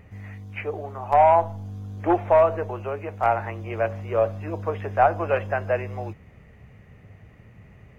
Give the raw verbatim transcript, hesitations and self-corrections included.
که اونها دو فاز بزرگ فرهنگی و سیاسی رو پشت سر گذاشتن در این موضوع.